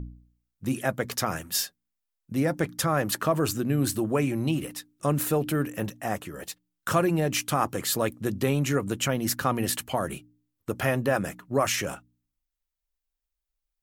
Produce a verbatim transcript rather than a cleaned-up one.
The Epoch Times. The Epoch Times covers the news the way you need it, unfiltered and accurate. Cutting-edge topics like the danger of the Chinese Communist Party, the pandemic, Russia,